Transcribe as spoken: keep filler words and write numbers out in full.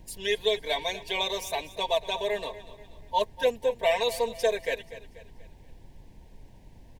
କାଶ୍ମୀରର ଗ୍ରାମାଞ୍ଚଳର ଶାନ୍ତ ବାତାବରଣ ଅତ୍ୟନ୍ତ ପ୍ରାଣ ସଞ୍ଚାରକାରୀ।